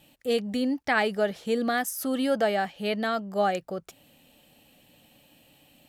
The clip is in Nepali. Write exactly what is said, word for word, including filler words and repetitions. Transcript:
एक दिन टाइगर हिलमा सूर्योदय हेर्न गएको थिएँ।